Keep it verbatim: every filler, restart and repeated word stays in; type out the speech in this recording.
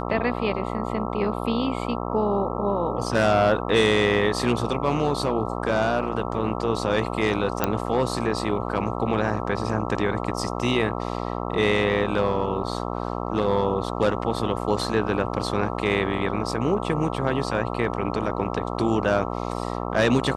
te refieres en sentido físico O o... sea, eh, si nosotros vamos a buscar, de pronto, sabes que lo- están los fósiles y buscamos como las especies anteriores que existían, eh, los, los cuerpos o los fósiles de las personas que vivieron hace muchos, muchos años, sabes que de pronto la contextura, hay muchas